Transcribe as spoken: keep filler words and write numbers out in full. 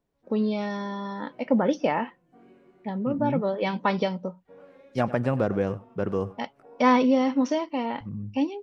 Punya eh kebalik ya. Dumbbell mm-hmm. barbell yang panjang tuh. Yang panjang barbell, barbell. Ya, ya iya, maksudnya kayak hmm. kayaknya